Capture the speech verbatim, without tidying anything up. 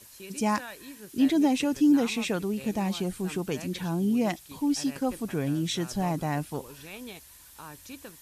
家。您正在收听的是首都医科大学附属北京长医院呼吸科副主任医师崔爱大夫。